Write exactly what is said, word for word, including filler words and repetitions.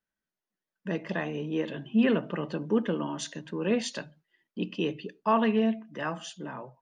Wy krije hjir in hiele protte bûtenlânske toeristen, dy keapje allegear Delfts Blau.